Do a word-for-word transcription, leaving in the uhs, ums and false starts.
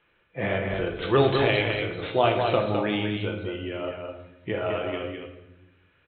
and the drill tanks and the flying submarines and the uh, yeah, you know,